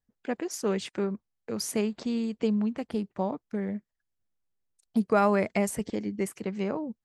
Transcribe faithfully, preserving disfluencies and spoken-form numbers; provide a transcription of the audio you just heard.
pra pessoas. Tipo, eu, eu sei que tem muita K-popper, igual é- essa que ele descreveu,